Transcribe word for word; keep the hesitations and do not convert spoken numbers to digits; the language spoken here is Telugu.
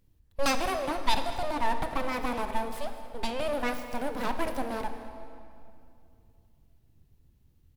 నగరంలో పెరుగుతున్న రోడ్డు ప్రమాదాల గురించి ఢిల్లీ నివాసితులు భయపడుతున్నారు.